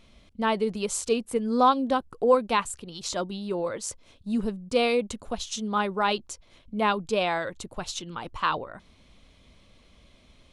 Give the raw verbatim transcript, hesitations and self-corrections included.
Neither the estates in Languedoc or Gascony shall be yours. You have dared to question my right, now dare to question my power."